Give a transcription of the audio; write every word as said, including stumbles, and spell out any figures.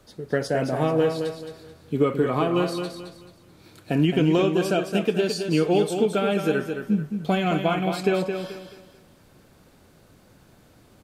So we press add to hot list. You go up here to hot list. And you can load this up. Think of this, you old school guys that are playing on vinyl still.